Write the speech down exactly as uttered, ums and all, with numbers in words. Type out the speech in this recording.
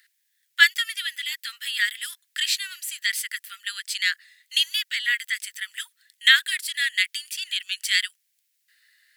పంతొమ్మిది వందల తొంభై ఆరులో కృష్ణవంశీ దర్శకత్వంలో వచ్చిన నిన్నే పెళ్లాడతా చిత్రంలో నాగార్జున నటించి నిర్మించారు.